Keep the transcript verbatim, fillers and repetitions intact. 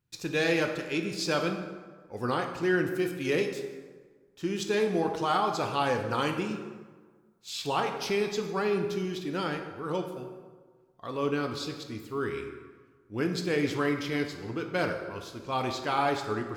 Today up to eighty-seven, overnight clear and fifty-eight. Tuesday, more clouds, a high of ninety. Slight chance of rain Tuesday night, we're hopeful. Our low down to sixty-three. Wednesday's rain chance a little bit better. Mostly cloudy skies, thirty percent.